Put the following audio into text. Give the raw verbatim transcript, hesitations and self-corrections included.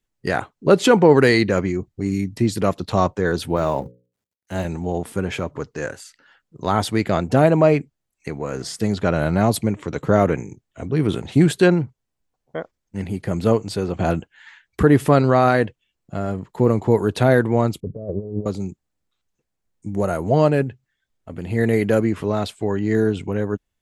Yeah, let's jump over to A E W. We teased it off the top there as well, and we'll finish up with this. Last week on Dynamite, it was Sting's got an announcement for the crowd, and I believe it was in Houston. Yeah. And he comes out and says, I've had a pretty fun ride, uh, quote unquote, retired once, but that really wasn't what I wanted. I've been here in A E W for the last four years, whatever